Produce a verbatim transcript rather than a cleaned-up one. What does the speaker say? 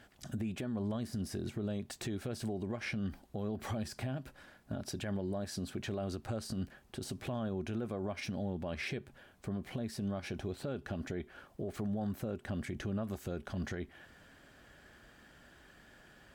The general licenses relate to, first of all, the Russian oil price cap. That's a general license which allows a person to supply or deliver Russian oil by ship from a place in Russia to a third country, or from one third country to another third country.